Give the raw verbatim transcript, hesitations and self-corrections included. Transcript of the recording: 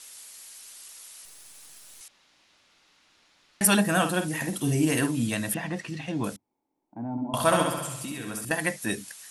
عايز اقول لك ان انا قلت لك دي حاجات قليله قوي، يعني في حاجات كتير حلوه. انا مؤخرا ما بسمعش كتير، بس في حاجات